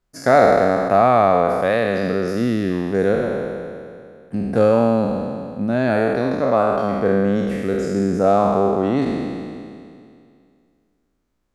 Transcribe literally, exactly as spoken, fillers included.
cara, tá, festa, Brasil, verão. Então, né, aí eu tenho um trabalho que me permite flexibilizar um pouco isso.